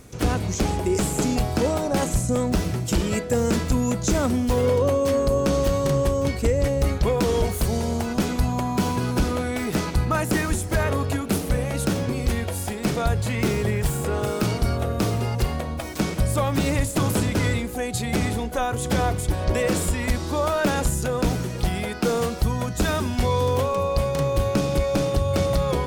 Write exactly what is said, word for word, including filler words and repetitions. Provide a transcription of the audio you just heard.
Desse coração que tanto te amou, que confui, mas eu espero que o que fez comigo sirva de lição. Só me restou seguir em frente e juntar os cacos desse coração que tanto te amou.